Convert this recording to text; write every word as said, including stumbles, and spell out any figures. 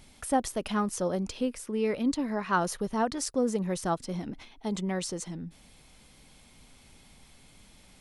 accepts the counsel and takes Lear into her house without disclosing herself to him and nurses him.